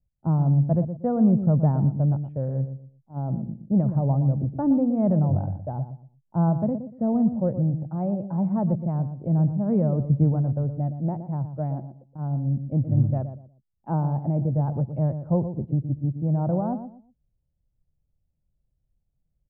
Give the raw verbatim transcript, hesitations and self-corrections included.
Um, but it's still a new program, so I'm not sure, um, you know, how long they'll be funding it and all that stuff. Uh, but it's so important. I, I had the chance in Ontario to do one of those Met, Metcalf grant um, internships, uh, and I did that with Eric Coates at G C P C in Ottawa.